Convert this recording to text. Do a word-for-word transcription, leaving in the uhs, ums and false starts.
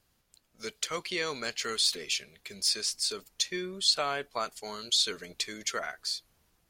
The Tokyo Metro station consists of two side platforms serving two tracks.